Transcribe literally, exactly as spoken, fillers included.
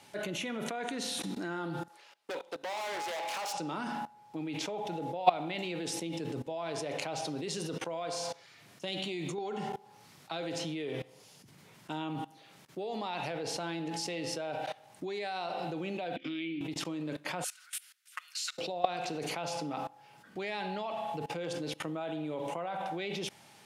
Consumer focus. Um, look, the buyer is our customer. When we talk to the buyer, many of us think that the buyer is our customer. This is the price. Thank you, good. Over to you. Um, Walmart have a saying that says, uh, we are the window pane between the customer, supplier to the customer. We are not the person that's promoting your product. We're just